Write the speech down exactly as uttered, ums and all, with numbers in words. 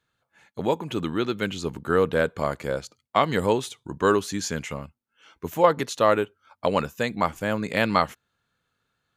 and welcome to the Real Adventures of a Girl Dad podcast. I'm your host, Roberto C. Cintron. Before I get started, I want to thank my family and my